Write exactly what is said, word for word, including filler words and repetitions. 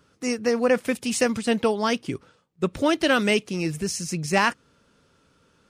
They, they, what if fifty-seven percent don't like you? The point that I'm making is this is exactly